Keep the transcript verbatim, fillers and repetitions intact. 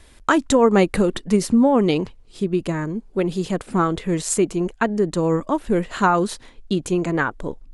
"I tore my coat this morning," he began, when he had found her sitting at the door of her house eating an apple.